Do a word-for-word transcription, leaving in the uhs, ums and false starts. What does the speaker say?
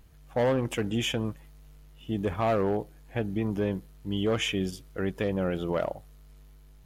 Following tradition, Hideharu had been the Miyoshi's retainer as well.